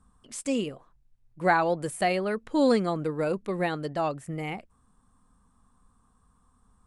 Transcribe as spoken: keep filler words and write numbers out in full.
still," growled the sailor, pulling on the rope around the dog's neck.